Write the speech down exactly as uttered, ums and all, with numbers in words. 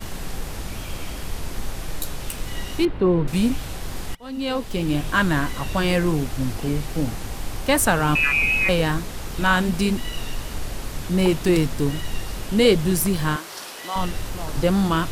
Peter Obi, onye okenye a na-akwanyere ugwu nke ukwuu, kesara amamihe ya na ndị na-eto eto, na-eduzi ha n'ọdịmma